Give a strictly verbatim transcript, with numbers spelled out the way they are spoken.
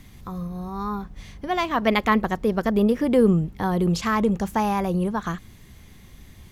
อ๋อไม่เป็นไรค่ะเป็นอาการปกติปกตินี่คือดื่มเอ่อดื่มชาดื่มกาแฟอะไรอย่างงี้หรือเปล่าคะ